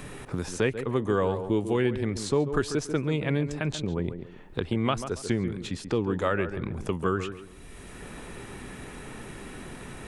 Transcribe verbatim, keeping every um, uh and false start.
for the sake of a girl who avoided him so persistently and intentionally that he must assume that she still regarded him with aversion.